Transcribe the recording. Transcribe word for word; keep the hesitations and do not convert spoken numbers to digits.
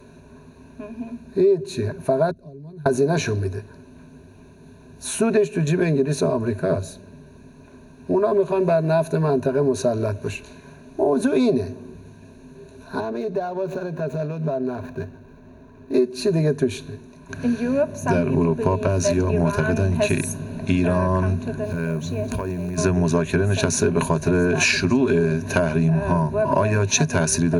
هیچی، فقط آلمان هزینه‌شو میده. سودش تو جیب انگلیس و آمریکاست. اونا میخوان بر نفت منطقه مسلط باشه. موضوع اینه. همه دعوا سر تسلط بر نفته. هیچ چی دیگه توش نیست. در اروپا بعضی‌ها معتقدن که ایران پای میز مذاکره نشسته به خاطر شروع تحریم ها. آیا چه تأثیری داره